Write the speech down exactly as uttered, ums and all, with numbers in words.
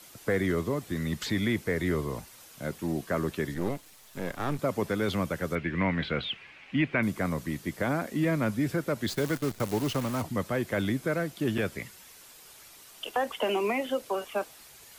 περίοδο, την υψηλή περίοδο ε, του καλοκαιριού, ε, αν τα αποτελέσματα κατά τη γνώμη σας ήταν ικανοποιητικά ή αν αντίθετα πιστεύετε ότι θα μπορούσαμε να έχουμε πάει καλύτερα και γιατί? Κοιτάξτε, νομίζω πως